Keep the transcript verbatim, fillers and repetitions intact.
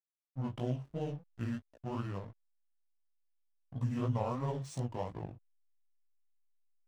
Rodolfo A. Correa, Leonardo Salgado,